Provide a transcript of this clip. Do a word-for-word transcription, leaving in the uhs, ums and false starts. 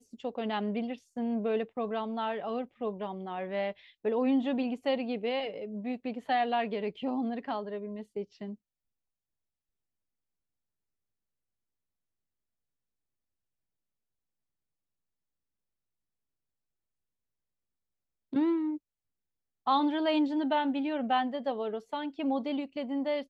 çok önemli. Bilirsin böyle programlar, ağır programlar ve böyle oyuncu bilgisayarı gibi e, büyük bilgisayarlar gerekiyor onları kaldırabilmesi için. Hmm. Unreal Engine'ı ben biliyorum. Bende de var o. Sanki model yüklediğinde